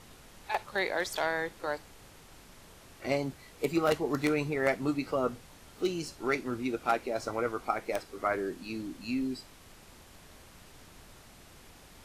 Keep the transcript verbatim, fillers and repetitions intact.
At Crate R Star Growth. And if you like what we're doing here at Movie Club, please rate and review the podcast on whatever podcast provider you use.